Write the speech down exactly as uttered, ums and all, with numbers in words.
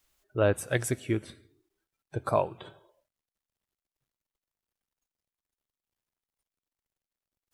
Let's execute the code.